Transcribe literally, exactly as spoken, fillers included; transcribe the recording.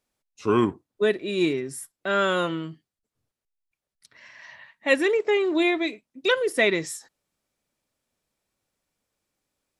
True. What is? Um, has anything weird? Let me say this.